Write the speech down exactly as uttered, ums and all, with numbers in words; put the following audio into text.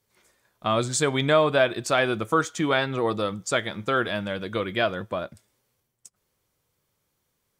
Uh, I was going to say, we know that it's either the first two ends or the second and third end there that go together, but